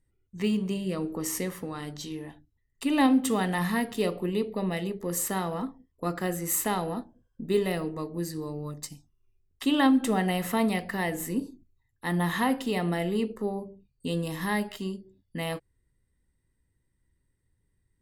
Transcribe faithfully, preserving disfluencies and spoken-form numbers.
dhidi ya ukosefu wa ajira. Kila mtu ana haki ya kulipwa malipo sawa kwa kazi sawa bila ya ubaguzi wowote. Kila mtu anayefanya kazi ana haki ya malipo yenye haki na ya